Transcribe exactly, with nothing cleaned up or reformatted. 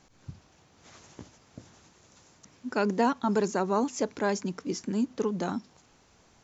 когда образовался праздник весны труда